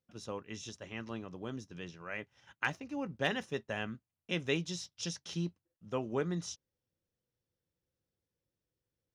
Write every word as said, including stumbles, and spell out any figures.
episode is just the handling of the women's division, right? I think it would benefit them if they just just keep the women's